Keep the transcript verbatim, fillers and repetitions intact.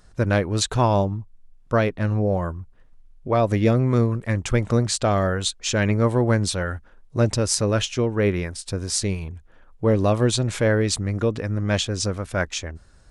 The night was calm, bright and warm, while the young moon and twinkling stars shining over Windsor lent a celestial radiance to the scene, where lovers and fairies mingled in the meshes of affection.